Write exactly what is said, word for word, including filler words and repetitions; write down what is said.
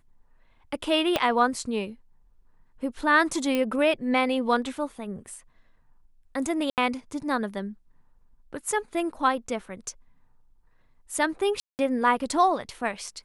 A Katie I once knew, who planned to do a great many wonderful things, and in the end did none of them, but something quite different. Something she didn't like at all at first.